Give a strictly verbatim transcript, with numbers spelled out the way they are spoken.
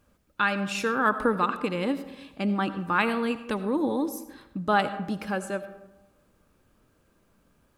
I'm sure are provocative and might violate the rules, but because of